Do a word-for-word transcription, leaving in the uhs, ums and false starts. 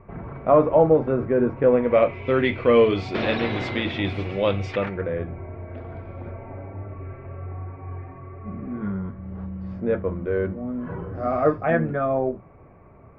That was almost as good as killing about thirty crows and ending the species with one stun grenade. Hmm. Snip them, dude. One, uh, I have no